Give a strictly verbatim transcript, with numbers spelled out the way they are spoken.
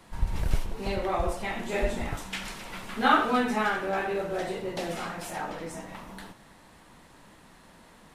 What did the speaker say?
Near Rawls County Judge now. Not one time do I do a budget that does not have salaries in it.